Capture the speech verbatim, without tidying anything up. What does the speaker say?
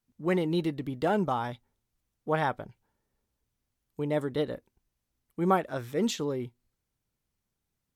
when it needed to be done by, what happened? We never did it. We might eventually